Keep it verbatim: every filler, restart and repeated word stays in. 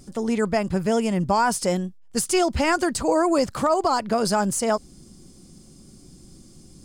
at the Leader Bank Pavilion in Boston. The Steel Panther Tour with Crowbot goes on sale.